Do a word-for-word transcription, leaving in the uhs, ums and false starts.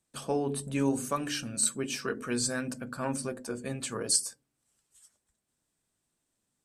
hold dual functions which represent a conflict of interest.